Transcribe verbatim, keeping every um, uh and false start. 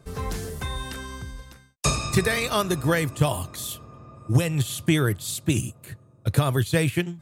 Today on The Grave Talks, When Spirits Speak, a conversation